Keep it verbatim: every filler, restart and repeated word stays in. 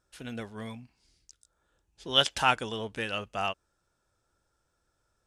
in the room. So let's talk a little bit about